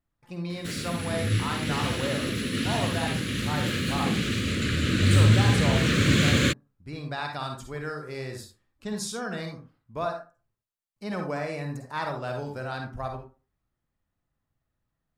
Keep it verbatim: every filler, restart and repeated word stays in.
me in some way I'm not aware of. All of that is entirely possible. So that's all. Being back on Twitter is concerning, but in a way and at a level that I'm probably